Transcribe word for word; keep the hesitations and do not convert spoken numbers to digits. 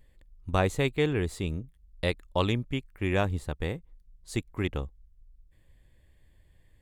Bicycle racing এক Olympic ক্ৰীড়া হিচাপে স্বীকৃত।